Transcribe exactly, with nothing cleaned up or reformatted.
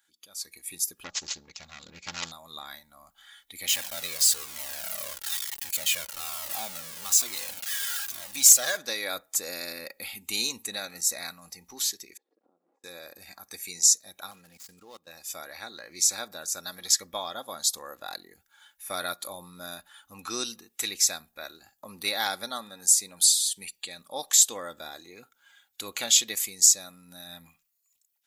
Alltså, finns det platser som du kan handla? Du kan handla online och du kan köpa resor och du kan köpa ja, men massa grejer. Vissa hävdar ju att eh, det inte nödvändigtvis är någonting positivt. Eh, att det finns ett användningsområde för det heller. Vissa hävdar att nej, men det ska bara vara en store of value. För att om, om guld till exempel, om det även används inom smycken och store of value, då kanske det finns en... Eh,